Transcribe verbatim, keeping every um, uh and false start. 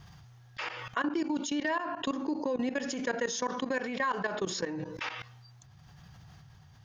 Handik gutxira Turkuko unibertsitate sortu berrira aldatu zen.